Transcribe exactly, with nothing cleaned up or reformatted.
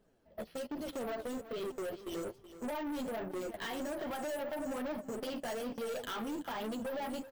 সে কিন্তু সে বছর ফেল করেছিল। One million date. I know তোমাদের এরকম মনে হতেই পারে যে আমি পাইনি বলে আমি